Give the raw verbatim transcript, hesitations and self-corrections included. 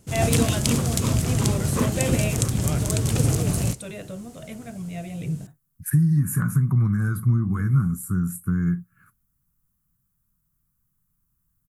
Ha habido matrimonio, divorcio, bebés, todo esto que se conoce en la historia de todo el mundo. Es una comunidad bien linda. Sí, se hacen comunidades muy buenas. Este,